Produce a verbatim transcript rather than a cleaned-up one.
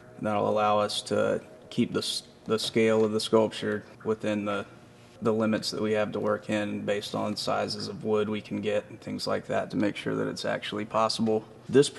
That'll allow us to keep the, the scale of the sculpture within the, the limits that we have to work in based on sizes of wood we can get and things like that to make sure that it's actually possible. This